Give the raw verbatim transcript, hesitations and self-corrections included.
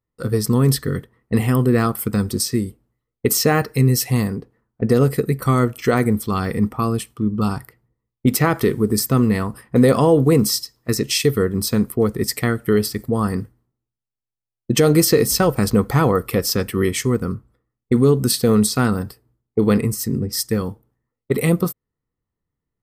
of his loinskirt and held it out for them to see. It sat in his hand, a delicately carved dragonfly in polished blue-black. He tapped it with his thumbnail, and they all winced as it shivered and sent forth its characteristic whine. The Jungissa itself has no power, Ket said to reassure them. He willed the stone silent. It went instantly still. It amplified